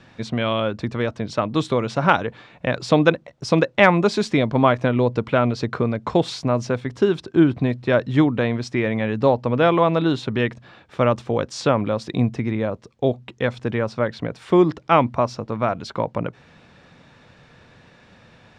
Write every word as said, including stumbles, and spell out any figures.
som jag tyckte var jätteintressant. Då står det så här. Eh, som, den, som det enda system på marknaden låter Planner-kunder kostnadseffektivt utnyttja gjorda investeringar i datamodell och analysobjekt för att få ett sömlöst integrerat och efter deras verksamhet fullt anpassat och värdeskapande.